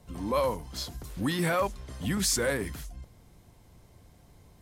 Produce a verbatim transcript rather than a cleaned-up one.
Lowe's. We help, you save.